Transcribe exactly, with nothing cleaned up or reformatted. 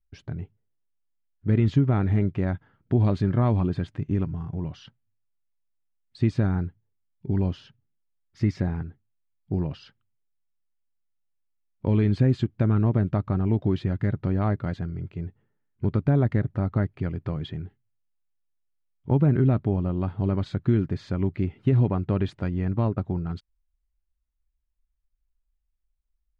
Ystäni. Vedin syvään henkeä, puhalsin rauhallisesti ilmaa ulos. Sisään, ulos, sisään, ulos. Olin seissyt tämän oven takana lukuisia kertoja aikaisemminkin, mutta tällä kertaa kaikki oli toisin. Oven yläpuolella olevassa kyltissä luki Jehovan todistajien valtakunnan